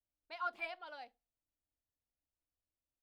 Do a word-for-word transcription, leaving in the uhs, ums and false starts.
ไปเอาเทปมาเลย